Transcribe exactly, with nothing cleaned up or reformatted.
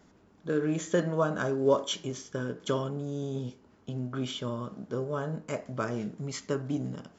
the recent one I watch is the Johnny English orh the one act by Mister Bean ah